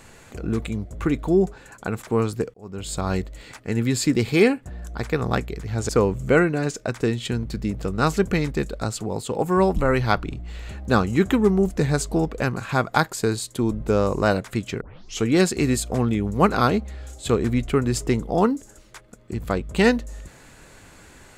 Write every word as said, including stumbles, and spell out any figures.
looking pretty cool. And of course the other side, and if you see the hair, I kind of like it. It has so very nice attention to detail, nicely painted as well. So overall, very happy. Now you can remove the head sculpt and have access to the light up feature. So yes, it is only one eye. So if you turn this thing on, if I can't,